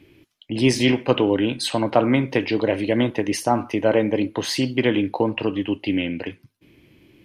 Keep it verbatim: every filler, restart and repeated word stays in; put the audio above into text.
Gli sviluppatori sono talmente geograficamente distanti da rendere impossibile l'incontro di tutti i membri.